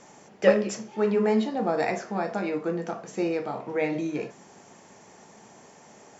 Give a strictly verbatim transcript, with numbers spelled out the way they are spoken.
When you, when you mention about the exco, I thought you were going to talk say about rally.